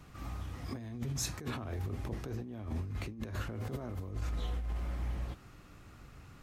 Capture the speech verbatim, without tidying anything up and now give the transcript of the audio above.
Mae angen sicrhau fod popeth yn iawn cyn dechrau'r cyfarfod.